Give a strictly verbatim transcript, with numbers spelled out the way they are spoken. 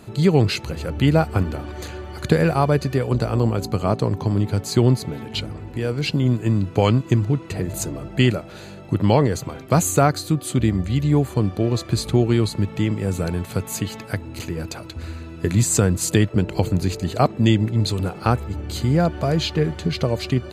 Regierungssprecher Bela Ander. Aktuell arbeitet er unter anderem als Berater und Kommunikationsmanager. Wir erwischen ihn in Bonn im Hotelzimmer. Bela, guten Morgen erstmal. Was sagst du zu dem Video von Boris Pistorius, mit dem er seinen Verzicht erklärt hat? Er liest sein Statement offensichtlich ab. Neben ihm so eine Art Ikea-Beistelltisch. Darauf steht